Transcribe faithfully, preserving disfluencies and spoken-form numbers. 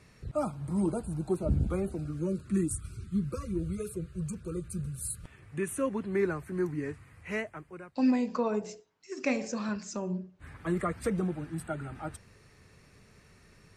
Ah, bro, that is because you are buying from the wrong place. You buy your wears from Uju Collectibles. They sell both male and female wears, hair and other... Oh my god, this guy is so handsome. And you can check them up on Instagram at